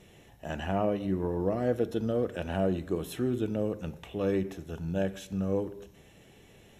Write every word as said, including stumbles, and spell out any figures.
and how you arrive at the note and how you go through the note and play to the next note.